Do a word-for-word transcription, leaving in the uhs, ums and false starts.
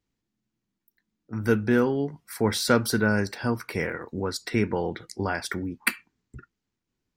The bill for subsidized healthcare was tabled last week.